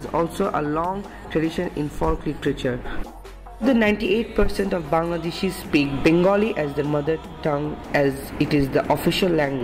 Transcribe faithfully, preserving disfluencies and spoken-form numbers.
also a long tradition in folk literature. The ninety-eight percent of Bangladeshis speak Bengali as their mother tongue, as it is the official language.